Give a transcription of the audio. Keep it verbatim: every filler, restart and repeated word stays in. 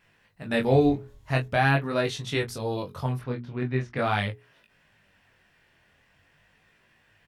and they've all had bad relationships or conflict with this guy.